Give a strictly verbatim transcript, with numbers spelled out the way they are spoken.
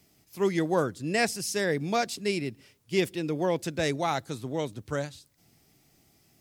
through your words. Necessary, much needed gift in the world today. Why? Because the world's depressed.